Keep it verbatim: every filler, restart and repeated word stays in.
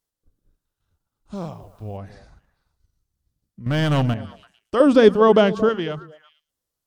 Oh, boy. Man, oh, man. Thursday Throwback Trivia.